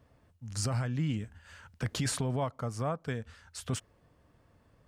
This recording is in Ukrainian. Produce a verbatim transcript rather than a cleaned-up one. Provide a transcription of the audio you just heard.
взагалі такі слова казати стосовно